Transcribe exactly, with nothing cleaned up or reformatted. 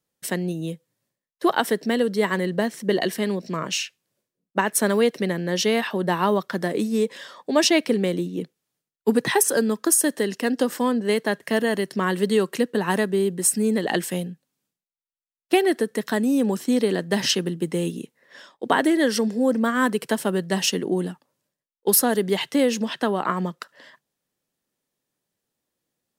فنية. توقفت ميلودي عن البث بالألفين واثنعش بعد سنوات من النجاح ودعاوى قضائية ومشاكل مالية، وبتحس إنه قصة الكانتوفون ذاتها تكررت مع الفيديو كليب العربي بسنين الألفين. كانت التقنية مثيرة للدهشة بالبداية، وبعدين الجمهور ما عاد اكتفى بالدهشة الأولى وصار بيحتاج محتوى أعمق.